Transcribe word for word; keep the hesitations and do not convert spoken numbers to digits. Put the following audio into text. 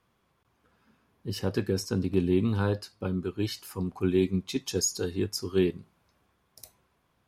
Ich hatte gestern die Gelegenheit, beim Bericht vom Kollegen Chichester hier zu reden.